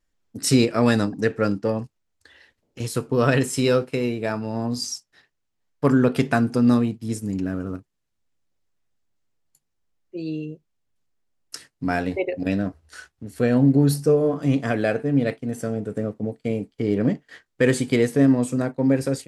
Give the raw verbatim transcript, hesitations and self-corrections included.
Sí, ah, bueno, de pronto eso pudo haber sido que, digamos, por lo que tanto no vi Disney, la verdad. Sí, Vale, pero bueno, fue un gusto eh, hablarte. Mira que en este momento tengo como que, que irme, pero si quieres tenemos una conversación